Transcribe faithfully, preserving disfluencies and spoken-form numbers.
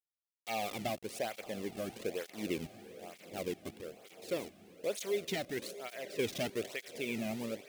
uh, about the Sabbath in regards to their eating, uh, how they prepare. So let's read chapter uh, Exodus chapter sixteen. I'm going to